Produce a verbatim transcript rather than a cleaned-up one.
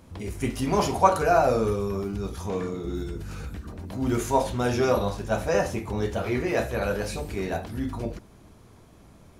Effectivement, je crois que là, euh, notre euh, coup de force majeur dans cette affaire, c'est qu'on est arrivé à faire la version qui est la plus complète.